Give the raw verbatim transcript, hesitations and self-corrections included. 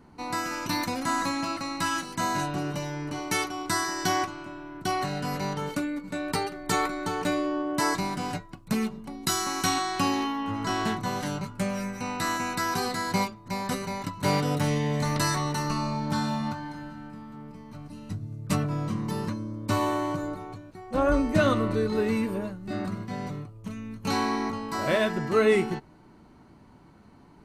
I'm gonna be leaving at the break of